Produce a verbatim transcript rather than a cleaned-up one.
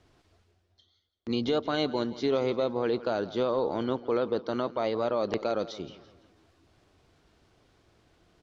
ନିଜ ପାଇଁ ବଞ୍ଚି ରହିବା ଭଳି କାର୍ଯ୍ୟ ଓ ଅନୁକୂଳ ବେତନ ପାଇବାର ଅଧିକାର ଅଛି ।